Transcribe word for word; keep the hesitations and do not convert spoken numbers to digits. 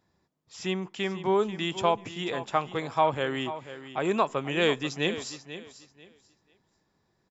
Sim Kee Boon, Lim Chor Pee, and Chan Keng Howe Harry. Are you not familiar with these names?